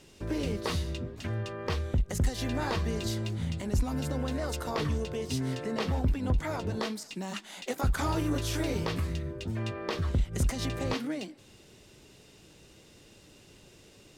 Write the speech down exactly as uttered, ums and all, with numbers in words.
Bitch, it's cause you're my bitch. And as long as no one else call you a bitch, then there won't be no problems. Now, if I call you a trick, it's cause you paid rent.